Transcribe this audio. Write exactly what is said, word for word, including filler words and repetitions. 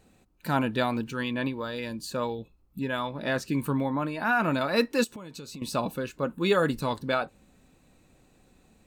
kind of down the drain anyway, and so, you know, asking for more money, I don't know. At this point, it just seems selfish, but we already talked about